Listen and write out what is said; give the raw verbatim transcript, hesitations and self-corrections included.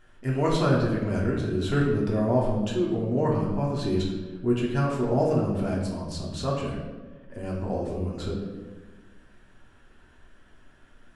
In more scientific matters, it is certain that there are often two or more hypotheses which account for all the known facts on some subject, and all the ones that